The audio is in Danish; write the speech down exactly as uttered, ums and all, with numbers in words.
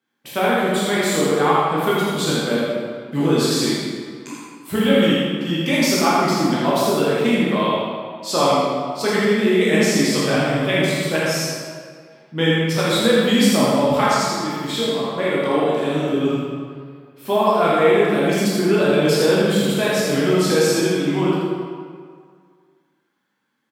færdigkøbt tomatsuppe er halvfems procent vand, juridisk set. Følger vi de gængse retningslinjer opstillet af kemikere, så, så kan det ikke anses som der en ren substans. Men traditionel visdom og praktiske definitioner maler dog et andet billede. For at male et realistisk billede af denne skadelige substans, er vi nødt til at sætte imod